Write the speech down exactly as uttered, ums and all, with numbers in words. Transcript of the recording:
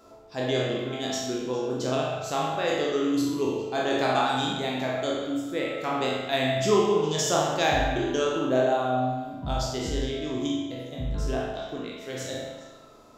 hadiah untuk minyak sebelum kau pecah sampai tahun dua ribu sepuluh. Ada kabar angin yang kata Tuface comeback, and Joe pun mengesahkan benda tu dalam uh, stesen radio Hit F M tak silap, tak pun Fresh F M.